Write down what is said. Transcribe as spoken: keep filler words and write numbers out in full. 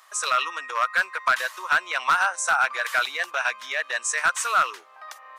selalu mendoakan kepada Tuhan Yang Maha Esa agar kalian bahagia dan sehat selalu.